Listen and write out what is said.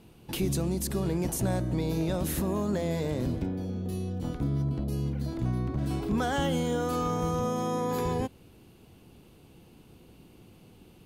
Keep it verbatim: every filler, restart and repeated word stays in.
Kids don't need schooling, it's not me you're fooling. My own